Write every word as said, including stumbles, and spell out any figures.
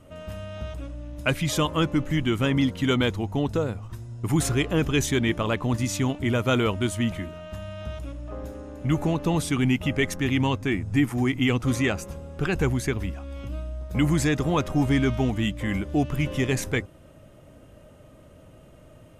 Affichant un peu plus de vingt mille kilomètres au compteur, vous serez impressionné par la condition et la valeur de ce véhicule. Nous comptons sur une équipe expérimentée, dévouée et enthousiaste, prête à vous servir. Nous vous aiderons à trouver le bon véhicule au prix qui respecte